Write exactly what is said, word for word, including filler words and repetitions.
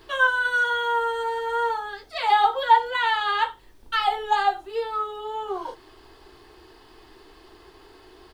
เจลเพื่อนรัก I love you